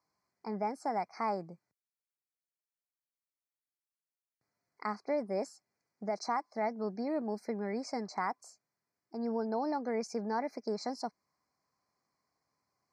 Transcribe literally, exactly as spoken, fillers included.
and then select Hide. After this, the chat thread will be removed from your recent chats, and you will no longer receive notifications of